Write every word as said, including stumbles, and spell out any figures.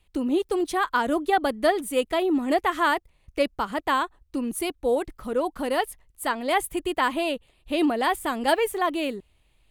तुम्ही तुमच्या आरोग्याबद्दल जे काही म्हणत आहात ते पाहता तुमचे पोट खरोखरच चांगल्या स्थितीत आहे हे मला सांगावेच लागेल.